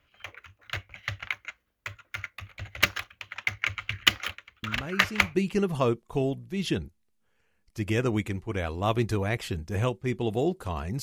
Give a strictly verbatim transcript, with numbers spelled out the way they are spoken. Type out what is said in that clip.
Amazing beacon of hope called Vision. Together we can put our love into action to help people of all kinds